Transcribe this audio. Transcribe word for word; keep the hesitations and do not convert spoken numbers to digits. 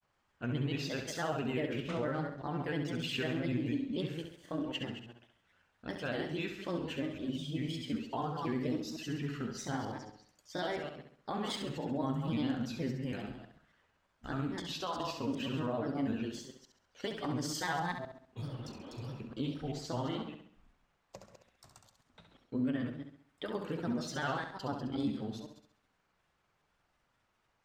Administer cały wieczór organizacyjny function. Okay, this function is used to argue against two different cells. So I'm just going to put one here and two here. Um, to start this function, we're going to just click on the cell equal sign. We're going to double click on the cell, type an equals.